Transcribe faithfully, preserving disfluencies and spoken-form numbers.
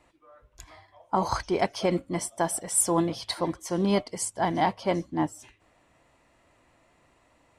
Auch die Erkenntnis, dass es so nicht funktioniert, ist eine Erkenntnis.